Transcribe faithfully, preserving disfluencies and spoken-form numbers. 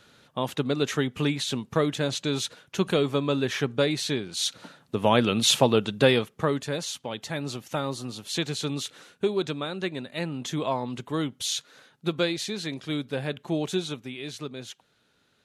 after military police and protesters took over militia bases. The violence followed a day of protests by tens of thousands of citizens who were demanding an end to armed groups. The bases include the headquarters of the Islamist